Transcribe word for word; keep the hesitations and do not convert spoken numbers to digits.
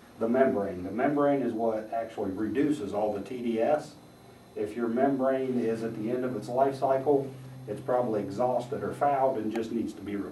The membrane. The membrane is what actually reduces all the T D S. If your membrane is at the end of its life cycle, it's probably exhausted or fouled and just needs to be replaced.